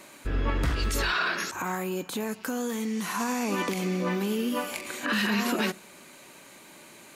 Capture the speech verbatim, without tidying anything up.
Are you Jekyll and hiding me?